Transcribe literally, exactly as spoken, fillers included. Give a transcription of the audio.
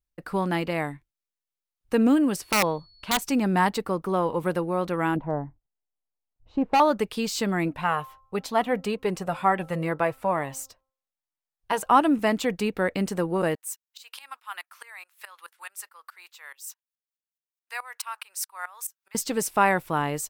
a cool night air. The moon was full, casting a magical glow over the world around her. She followed the key's shimmering path, which led her deep into the heart of the nearby forest. As Autumn ventured deeper into the woods, she came upon a clearing filled with whimsical creatures. There were talking squirrels, mischievous fireflies,